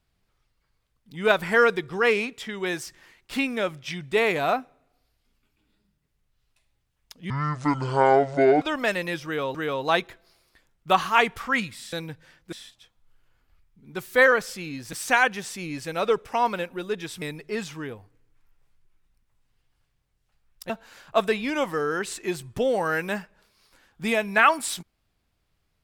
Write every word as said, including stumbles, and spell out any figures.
You have Herod the Great, who is king of Judea. You even have other men in Israel, like the high priests and the, the Pharisees, the Sadducees, and other prominent religious men in Israel. Of the universe is born the announcement